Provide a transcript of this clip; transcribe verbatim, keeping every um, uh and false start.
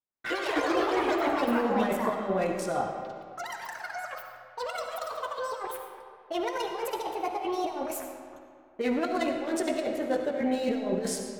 And move my phone wakes up. They really, once I get to the third needle, this. They really, once I get to the third needle, this.